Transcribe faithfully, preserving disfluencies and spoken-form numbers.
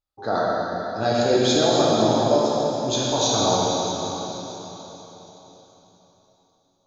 elkaar. En hij greep snel naar een mannenpad om zich vast te houden.